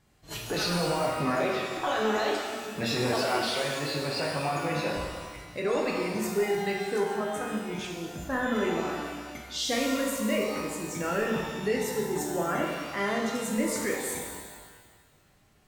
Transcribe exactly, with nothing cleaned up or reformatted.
This is my wife, Mairead. Hello, Mairead. This is Sarah Street. This is my second wife, Lisa. It all begins with Nick Philpott's unusual family life. Shameless Nick, as he's known, lives with his wife and his mistress.